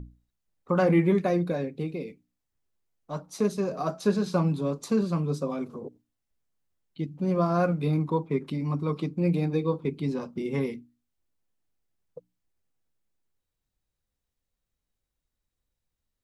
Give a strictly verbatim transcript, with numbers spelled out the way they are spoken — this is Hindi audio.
थोड़ा रिडल टाइप का है, ठीक है। अच्छे से अच्छे से समझो, अच्छे से समझो सवाल को। कितनी बार गेंद को फेंकी, मतलब कितनी गेंदे को फेंकी जाती है?